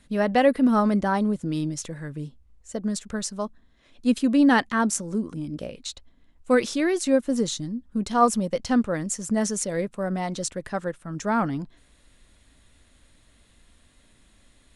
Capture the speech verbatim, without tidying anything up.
"You had better come home and dine with me, Mister Hervey," said Mister Percival, "if you be not absolutely engaged. For here is your physician, who tells me that temperance is necessary for a man just recovered from drowning,